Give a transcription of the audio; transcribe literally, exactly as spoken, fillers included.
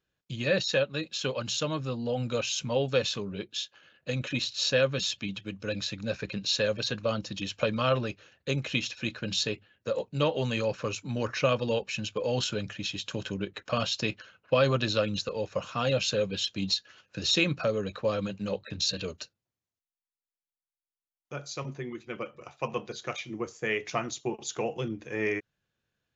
Yes, certainly. So on some of the longer small vessel routes, increased service speed would bring significant service advantages, primarily increased frequency that not only offers more travel options, but also increases total route capacity. Why were designs that offer higher service speeds for the same power requirement not considered? That's something we can have a, a further discussion with uh, Transport Scotland uh,